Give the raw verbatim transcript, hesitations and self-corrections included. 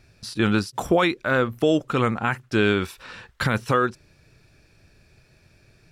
You know, there's quite a vocal and active kind of third